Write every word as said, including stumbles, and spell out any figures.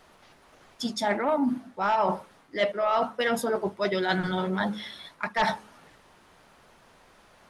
Chicharrón, wow, la he probado, pero solo con pollo, la normal. Acá.